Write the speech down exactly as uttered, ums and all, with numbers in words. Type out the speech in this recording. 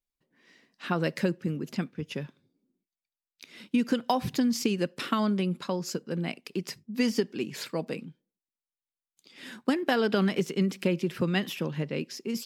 how they're coping with temperature. You can often see the pounding pulse at the neck. It's visibly throbbing. When belladonna is indicated for menstrual headaches, it's